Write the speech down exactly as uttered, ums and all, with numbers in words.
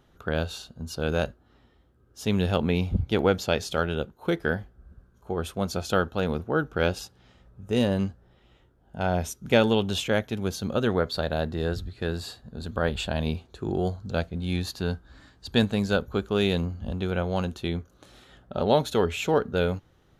press, and so that seemed to help me get websites started up quicker. Of course, once I started playing with WordPress, then I got a little distracted with some other website ideas because it was a bright, shiny tool that I could use to spin things up quickly and, and do what I wanted to. Uh, long story short, though,